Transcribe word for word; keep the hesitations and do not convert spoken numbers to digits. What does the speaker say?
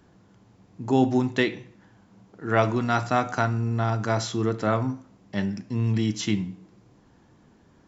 Goh Boon Teck Ragunathar Kanagasuntheram and Ng Li Chin